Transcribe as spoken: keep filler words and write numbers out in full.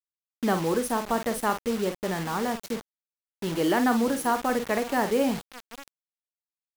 நம்ம ஊரு சாப்பாட்டை சாப்பிட்டு எத்தனை நாள் ஆச்சு. இங்கெல்லாம் நம்ம ஊரு சாப்பாடு கிடைக்காதே.